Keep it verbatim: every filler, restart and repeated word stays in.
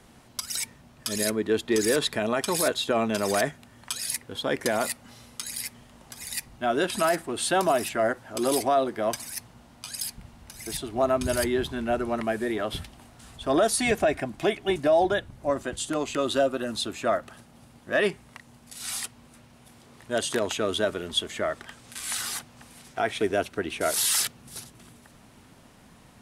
And then we just do this, kind of like a whetstone in a way, just like that. Now this knife was semi-sharp a little while ago. This is one of them that I used in another one of my videos. So let's see if I completely dulled it or if it still shows evidence of sharp. Ready? That still shows evidence of sharp. Actually, that's pretty sharp.